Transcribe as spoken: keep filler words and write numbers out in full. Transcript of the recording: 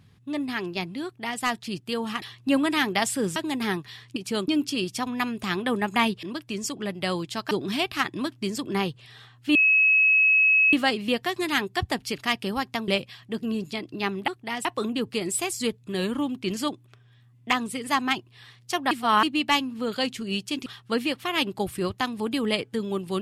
Ngân hàng Nhà nước đã giao chỉ tiêu hạn. Nhiều ngân hàng đã sử dụng các ngân hàng thị trường nhưng chỉ trong năm tháng đầu năm nay, mức tín dụng lần đầu cho các dụng hết hạn mức tín dụng này. Vì Vì vậy, việc các ngân hàng cấp tập triển khai kế hoạch tăng lệ được nhìn nhận nhằm đã đáp ứng điều kiện xét duyệt nới room tín dụng đang diễn ra mạnh. Trong đó, vê pê Bank vừa gây chú ý trên thị với việc phát hành cổ phiếu tăng vốn điều lệ từ nguồn vốn